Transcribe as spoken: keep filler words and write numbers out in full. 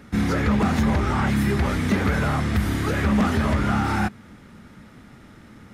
Think about your life, you wouldn't give it up. Think about your life.